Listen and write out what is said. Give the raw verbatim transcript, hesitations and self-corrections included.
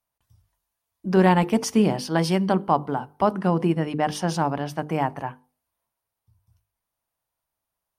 Durant aquests dies la gent del poble pot gaudir de diverses obres de teatre.